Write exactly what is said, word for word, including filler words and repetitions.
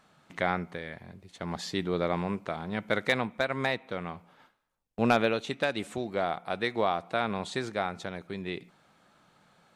diciamo assiduo della montagna, perché non permettono una velocità di fuga adeguata, non si sganciano e quindi